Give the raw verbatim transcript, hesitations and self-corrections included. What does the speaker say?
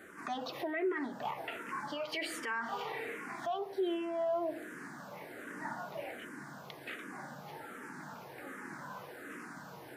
Thank you for my money back. Here's your stuff. Thank you.